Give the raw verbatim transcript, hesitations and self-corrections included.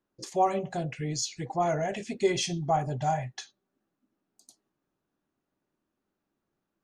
with foreign countries require ratification by the Diet.